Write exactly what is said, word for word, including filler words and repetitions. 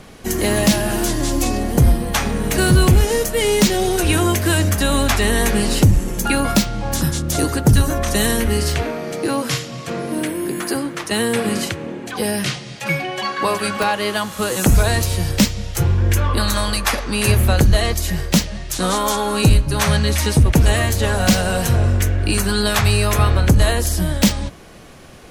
Yeah. Cause with me, no, you could do damage. You, uh, you could do damage. You could do damage. Yeah. Worry about it, I'm putting pressure. You'll only cut me if I let you. No, we ain't doing this just for pleasure. Either learn me or I'm a lesson.